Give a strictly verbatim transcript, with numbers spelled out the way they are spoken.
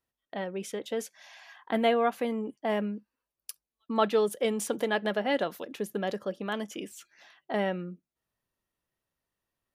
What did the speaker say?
uh, researchers, and they were offering um, modules in something I'd never heard of, which was the medical humanities. Um,